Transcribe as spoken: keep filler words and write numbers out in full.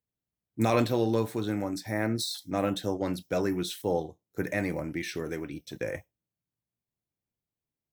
Not until a loaf was in one's hands, not until one's belly was full, could anyone be sure they would eat today.